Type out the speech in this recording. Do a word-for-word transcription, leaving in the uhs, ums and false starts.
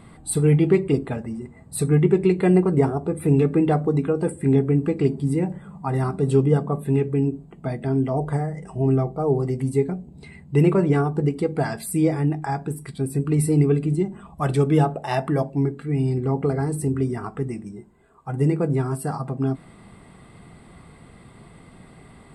Security पे click कर दीजिए। सिक्योरिटी पे क्लिक करने के बाद यहाँ पे फिंगरप्रिंट आपको दिख रहा होता है, फिंगरप्रिंट पे क्लिक कीजिए और यहाँ पे जो भी आपका फिंगरप्रिंट पैटर्न लॉक है होम लॉक का वो दे दीजिएगा। देने के बाद यहाँ पे देखिए privacy and app restriction, simply इसे इनेबल कीजिए और जो भी आप ऐप लॉक में लॉक लगाएं सिंपली यहाँ पे दे दीजिए और देने के बाद यहाँ से आप अपना